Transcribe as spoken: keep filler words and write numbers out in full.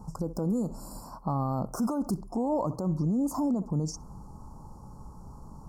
그랬더니 어, 그걸 듣고 어떤 분이 사연을 보내주